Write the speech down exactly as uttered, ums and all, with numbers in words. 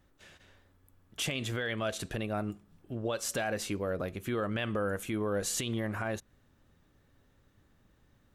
change very much depending on what status you were. Like if you were a member, if you were a senior in high school,